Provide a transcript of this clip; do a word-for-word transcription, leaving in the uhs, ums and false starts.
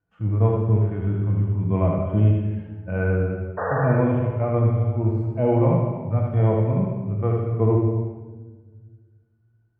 wzrostów, jeżeli chodzi o kurs dolara. Czyli e, tutaj może się okazać, że kurs euro zacznie rosnąć, że to jest tylko ruch